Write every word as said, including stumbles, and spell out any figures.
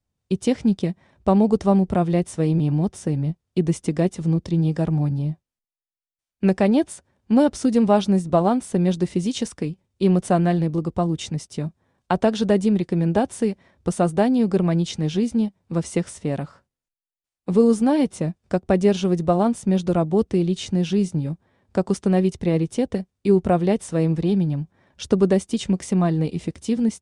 И техники помогут вам управлять своими эмоциями и достигать внутренней гармонии. Наконец, мы обсудим важность баланса между физической и эмоциональной благополучностью, а также дадим рекомендации по созданию гармоничной жизни во всех сферах. Вы узнаете, как поддерживать баланс между работой и личной жизнью, как установить приоритеты и управлять своим временем, чтобы достичь максимальной эффективности